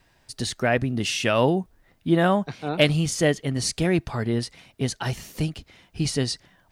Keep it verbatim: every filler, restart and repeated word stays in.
describing the show, you know, uh-huh. and he says, and the scary part is, is I think he says,